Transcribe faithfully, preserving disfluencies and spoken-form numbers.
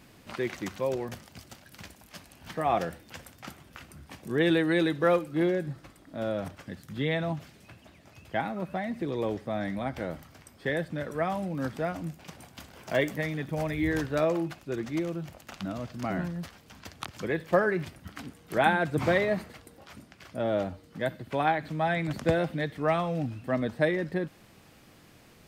sixty-four. Trotter. Really, really broke good. Uh, it's gentle. Kind of a fancy little old thing, like a chestnut roan or something. eighteen to twenty years old. Is it a gilded? No, it's a mare. Mm. But it's pretty. Rides the best. Uh, got the flax mane and stuff, and it's roan from its head to